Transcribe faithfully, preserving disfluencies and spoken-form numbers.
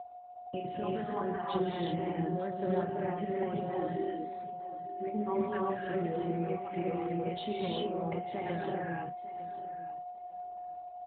Written also et cetera.